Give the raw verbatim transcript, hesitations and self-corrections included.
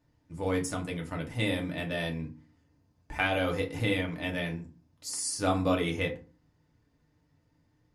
avoid something in front of him, and then Pato hit him, and then somebody hit